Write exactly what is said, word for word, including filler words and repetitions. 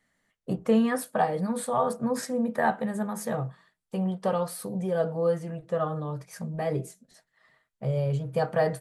E tem as praias, não só, não se limita apenas a Maceió. Tem o litoral sul de Alagoas e o litoral norte, que são belíssimos. É, a gente tem a Praia do